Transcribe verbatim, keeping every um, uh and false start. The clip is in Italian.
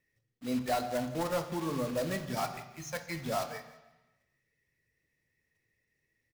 mentre altre ancora furono danneggiate e saccheggiate.